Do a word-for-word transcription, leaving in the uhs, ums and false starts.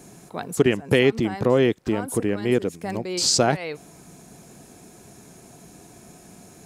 kuriem pētījumu projektiem, kuriem ir nu, sek